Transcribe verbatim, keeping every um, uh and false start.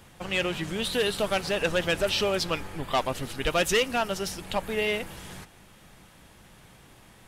Hier durch die Wüste ist doch ganz nett. Also ich meine, Sandsturm ist man nur gerade mal fünf Meter weit sehen kann. Das ist eine Top-Idee.